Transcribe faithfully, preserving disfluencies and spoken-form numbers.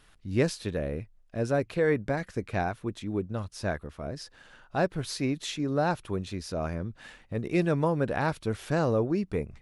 Yesterday, as I carried back the calf which you would not sacrifice, I perceived she laughed when she saw him, and in a moment after fell a-weeping.